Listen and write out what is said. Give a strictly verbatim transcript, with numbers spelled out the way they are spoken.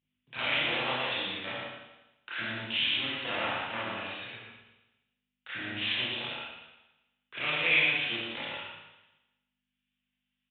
나이가 많아지니까 그는 죽을 자라라고 말했어요. 그는 죽을 자라. 그런 생애는 죽을 자라.